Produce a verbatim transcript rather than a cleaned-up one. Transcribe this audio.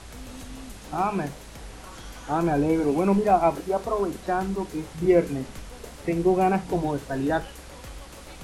Ah, me, ah, me alegro. Bueno, mira, aquí aprovechando que es viernes, tengo ganas como de salir a